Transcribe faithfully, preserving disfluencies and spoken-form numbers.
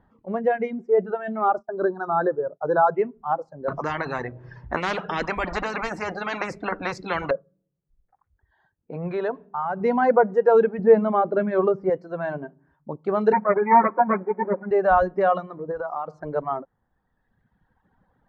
ഉമ്മൻചാണ്ടിയും C H ഉദയനും R Shankar, ഇങ്ങനെ നാല് പേർ. അതിലാദ്യം ആർ ശങ്കർ, അതാണ് കാര്യം. എന്നാൽ ആദ്യം ബഡ്ജറ്റ് അവതരിപ്പിച്ച സി എച്ച് ഉദയൻ ലിസ്റ്റിൽ ലിസ്റ്റിലുണ്ട് എങ്കിലും ആദ്യമായി ബഡ്ജറ്റ് അവതരിപ്പിച്ചു എന്ന് മാത്രമേ ഉള്ളൂ സി എച്ച് ഉദയന്. മുഖ്യമന്ത്രി പദവിയോടൊപ്പം ബഡ്ജറ്റ് പ്രസന്റ് ചെയ്ത ആദ്യത്തെ ആളെന്ന പ്രത്യേകത ആർ ശങ്കറിനാണ്.